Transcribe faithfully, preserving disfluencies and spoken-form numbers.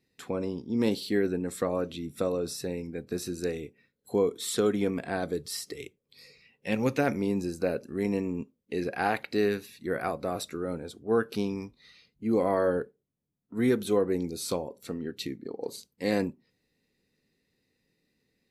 twenty, you may hear the nephrology fellows saying that this is a, quote, sodium avid state. And what that means is that renin is active, your aldosterone is working, you are reabsorbing the salt from your tubules. And